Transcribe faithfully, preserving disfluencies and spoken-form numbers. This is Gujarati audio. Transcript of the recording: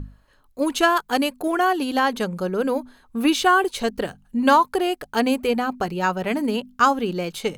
ઊંચા અને કુણા લીલા જંગલોનું વિશાળ છત્ર નોકરેક અને તેના પર્યાવરણને આવરી લે છે.